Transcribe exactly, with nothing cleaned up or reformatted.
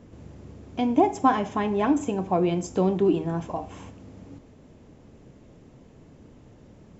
And that's what I find young Singaporeans don't do enough of